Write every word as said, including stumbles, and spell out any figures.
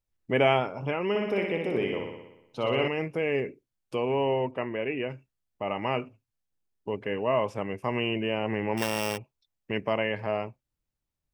Mira, realmente, ¿qué te digo? O sea, obviamente todo cambiaría para mal, porque, wow, o sea, mi familia, mi mamá, mi pareja.